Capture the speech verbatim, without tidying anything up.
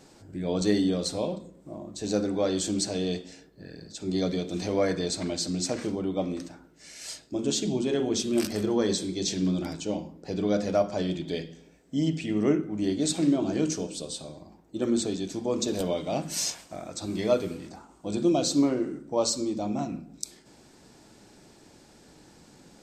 우리가 어제에 이어서 제자들과 예수님 사이에 전개가 되었던 대화에 대해서 말씀을 살펴보려고 합니다. 먼저 십오 절에 보시면 베드로가 예수님께 질문을 하죠. 베드로가 대답하여 이르되 이 비유를 우리에게 설명하여 주옵소서. 이러면서 이제 두 번째 대화가 전개가 됩니다. 어제도 말씀을 보았습니다만